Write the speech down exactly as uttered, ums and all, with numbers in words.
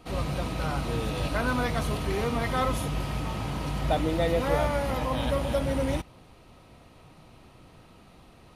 mudah-mudahan. Iya. Karena mereka supir, mereka harus staminanya kuat. Nah, mudah-mudahan minum ini.